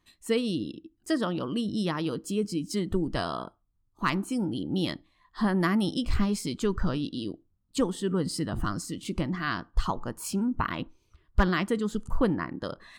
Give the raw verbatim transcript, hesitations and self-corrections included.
所以这种有利益啊有阶级制度的环境里面，很难你一开始就可以以就事论事的方式去跟他讨个清白，本来这就是困难的。